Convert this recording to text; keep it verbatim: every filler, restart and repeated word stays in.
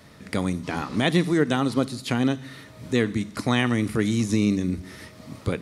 going down. Imagine if we were down as much as China, they'd be clamoring for easing, and but